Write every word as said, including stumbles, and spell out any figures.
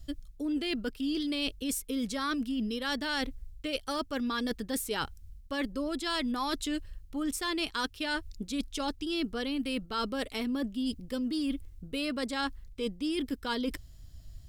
उं'दे वकील ने इस इल्जाम गी निराधार ते अप्रमाणत दस्सेआ, पर दो ज्हार नौ च पुलसा ने आखेआ जे चौत्तियें ब'रें दे बाबर अहमद गी गंभीर, बेवजह ते दीर्घकालिक